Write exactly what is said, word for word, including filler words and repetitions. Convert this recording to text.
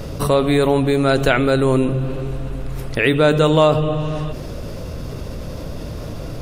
خبير بما تعملون. عباد الله،